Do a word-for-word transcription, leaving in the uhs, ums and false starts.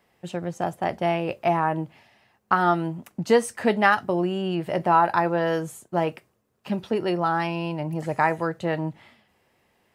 service us that day, and um, just could not believe and thought I was like completely lying. And he's like, I worked in